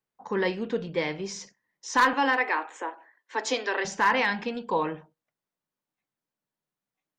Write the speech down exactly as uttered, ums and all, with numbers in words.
Con l'aiuto di Davis, salva la ragazza, facendo arrestare anche Nicole.